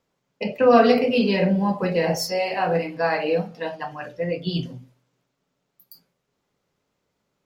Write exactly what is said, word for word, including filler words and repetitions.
Es probable que Guillermo apoyase a Berengario tras la muerte de Guido.